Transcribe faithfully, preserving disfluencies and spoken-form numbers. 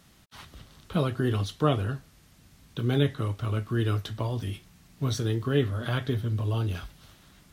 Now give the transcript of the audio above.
Pellegrino's brother, Domenico Pellegrino Tibaldi, was an engraver active in Bologna.